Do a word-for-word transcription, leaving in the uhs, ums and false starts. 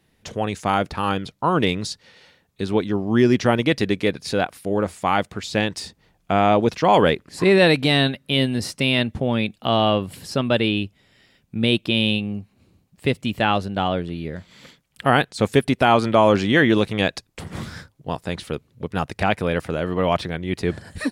twenty-five times earnings is what you're really trying to get to, to get it to that four to five percent uh, withdrawal rate. Say that again in the standpoint of somebody making fifty thousand dollars a year. All right, so fifty thousand dollars a year, you're looking at, well, thanks for whipping out the calculator for that, everybody watching on YouTube.